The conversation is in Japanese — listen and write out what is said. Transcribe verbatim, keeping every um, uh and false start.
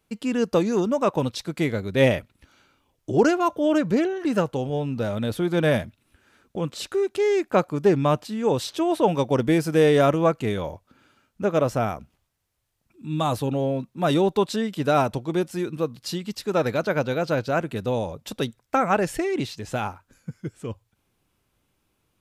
できるというのがこの地区計画で、俺はこれ便利だと思うんだよね。それでね、この地区計画で町を市町村がこれベースでやるわけよ。だからさ、まあそのまあ用途地域だ、特別地域地区だでガチャガチャガチャガチャあるけど、ちょっと一旦あれ整理してさそう